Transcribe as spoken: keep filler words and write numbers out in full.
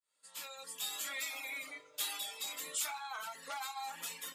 Just a dream. Try, cry.